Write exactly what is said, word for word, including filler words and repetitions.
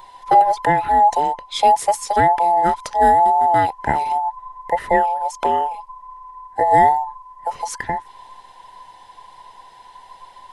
When he was barehanded, she insisted on being left alone in the night by him before he was buried, alone with his coffin.